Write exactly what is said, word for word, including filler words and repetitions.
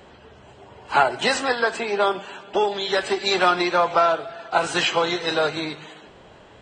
هرگز ملت ایران قومیت ایرانی را بر ارزش‌های الهی